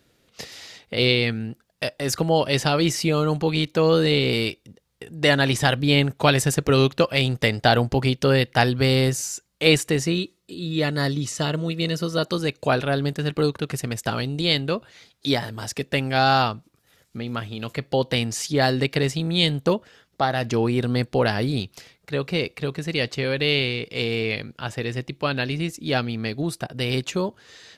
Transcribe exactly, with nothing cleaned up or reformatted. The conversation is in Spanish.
Eh, es como esa visión un poquito de, de analizar bien cuál es ese producto e intentar un poquito de tal vez este sí y analizar muy bien esos datos de cuál realmente es el producto que se me está vendiendo y además que tenga, me imagino que potencial de crecimiento para yo irme por ahí. Creo que, creo que sería chévere eh, hacer ese tipo de análisis y a mí me gusta. De hecho,